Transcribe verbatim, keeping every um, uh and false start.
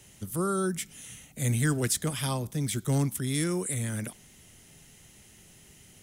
The Verge and hear what's go how things are going for you. And